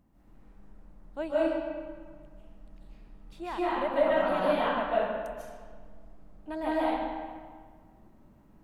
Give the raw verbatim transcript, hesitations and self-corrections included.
เฮ้ยเที่ยได้ไปต่างประเทศอะแบบนั่นแหละ